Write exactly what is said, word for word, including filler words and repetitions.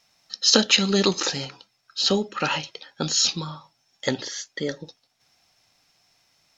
Such a little thing, so bright and small and still.